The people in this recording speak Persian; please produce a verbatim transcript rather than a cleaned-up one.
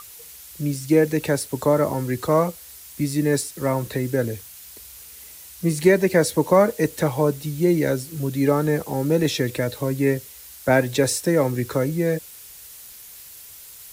میزگرد کسب و کار آمریکا، بیزینس راوند تیبل. میزگرد کسب و کار اتحادیه‌ای از مدیران عامل شرکت‌های برجسته آمریکایی